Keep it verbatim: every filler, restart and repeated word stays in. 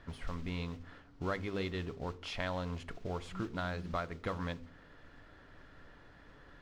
from being regulated or challenged or scrutinized by the government.